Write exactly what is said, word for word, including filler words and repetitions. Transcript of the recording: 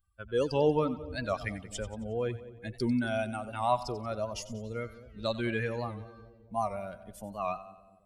Beeldhoven en daar ging het op zich wel mooi. En toen uh, naar Den Haag toe, uh, dat was smoordruk. Dat duurde heel lang. Maar uh, ik vond dat